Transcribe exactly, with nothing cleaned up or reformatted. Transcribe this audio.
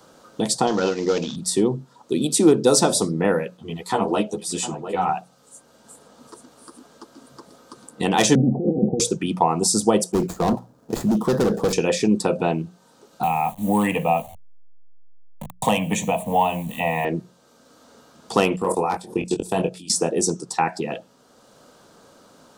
next time rather than going to e two. Though e two it does have some merit. I mean, I kind of like the position I got. And I should push the b pawn. This is white's big trump. It should be quicker to push it. I shouldn't have been uh, worried about playing bishop f one and playing prophylactically to defend a piece that isn't attacked yet.